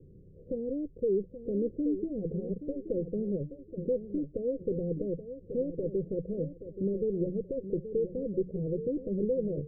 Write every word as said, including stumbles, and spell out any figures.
सारा छूट कमीशन के आधार पर चलता है, जिसकी तय शुदा दर छह प्रतिशत है, मगर यह तो सिक्के का दिखावटी पहलू है।